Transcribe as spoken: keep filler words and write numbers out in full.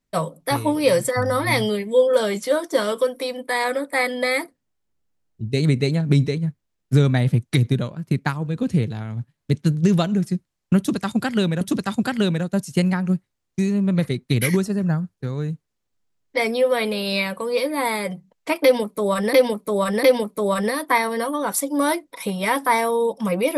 Cậu, tao không thì hiểu sao nó là người buông lời trước. Trời ơi, con tim tao nó tan nát. bình tĩnh bình tĩnh nhá, bình tĩnh nhá. Giờ mày phải kể từ đầu á, thì tao mới có thể là mày tư, tư vấn được chứ. Nói chung là tao không cắt lời mày đâu, chung là tao không cắt lời mày đâu, tao chỉ chen ngang thôi. Chứ mày, mày phải kể đầu đuôi xem xem nào. Trời ơi. Là như vậy nè, có nghĩa là cách đây một tuần á, đây một tuần á, đây một tuần á, tao với nó có gặp xích mích thì á, tao mày biết